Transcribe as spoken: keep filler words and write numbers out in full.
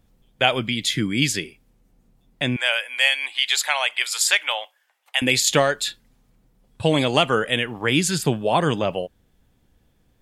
that would be too easy. And, the, and then he just kind of like gives a signal, and they start pulling a lever, and it raises the water level